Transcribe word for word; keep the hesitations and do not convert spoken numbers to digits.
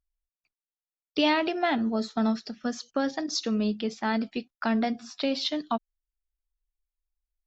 Tiedemann was one of the first persons to make a scientific contestation of the theory.